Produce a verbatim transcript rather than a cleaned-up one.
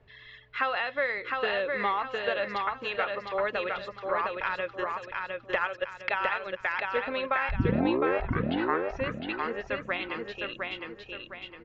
However, However, the mobs the that I was talking about before that would just drop out of the out of the out of the sky when bats are coming by, are coming by, are toxic because it's a random change.